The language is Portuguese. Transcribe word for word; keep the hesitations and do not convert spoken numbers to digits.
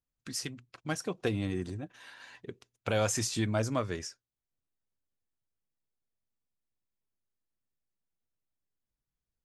Se- Por mais que eu tenha ele, né? Eu, Pra eu assistir mais uma vez.